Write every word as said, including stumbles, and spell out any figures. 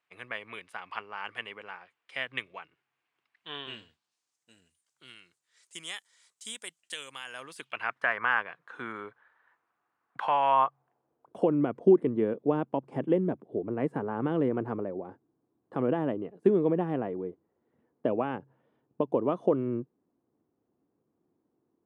ขึ้นไป หนึ่งหมื่นสามพัน ล้านภายในเวลาแค่หนึ่งวันอืมอืมอืมทีเนี้ยที่ไปเจอมาแล้วรู้สึกประทับใจมากอ่ะคือพอคนแบบพูดกันเยอะว่าป๊อปแคทเล่นแบบโหมันไร้สาระมากเลยมันทำอะไรวะทำแล้วได้อะไรเนี่ยซึ่งมันก็ไม่ได้อะไรเว้ยแต่ว่าปรากฏว่าคน